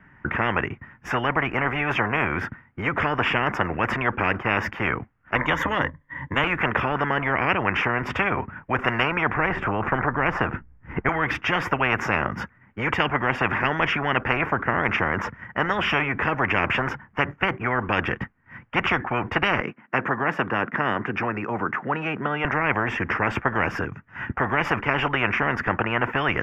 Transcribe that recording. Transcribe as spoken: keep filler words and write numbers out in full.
For comedy, celebrity interviews, or news, you call the shots on what's in your podcast queue. And guess what? Now you can call them on your auto insurance too, with the Name Your Price tool from Progressive. It works just the way it sounds. You tell Progressive how much you want to pay for car insurance, and they'll show you coverage options that fit your budget. Get your quote today at Progressive dot com to join the over twenty-eight million drivers who trust Progressive. Progressive Casualty Insurance Company and Affiliates.